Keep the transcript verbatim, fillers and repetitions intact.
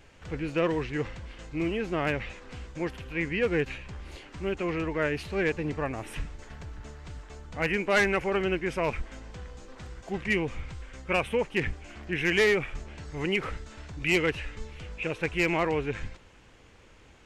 по бездорожью. Ну, не знаю. Может, кто-то и бегает. Но это уже другая история, это не про нас. Один парень на форуме написал: купил кроссовки и жалею в них бегать. Сейчас такие морозы.